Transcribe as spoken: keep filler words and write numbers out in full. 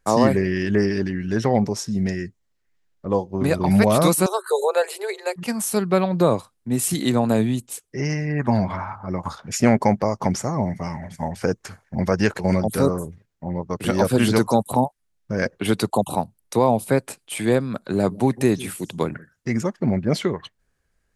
Ah Si, ouais. les, les, les légendes aussi, mais alors Mais euh, en fait, tu moi, dois savoir que Ronaldinho, il n'a qu'un seul ballon d'or. Messi, il en a huit. et bon, alors si on compare comme ça, on va, enfin, en fait, on va dire qu'on a, En fait, euh, on va, je, il y en a fait, je te plusieurs. comprends. Ouais, Je te comprends. Toi, en fait, tu aimes la beauté du football. exactement, bien sûr.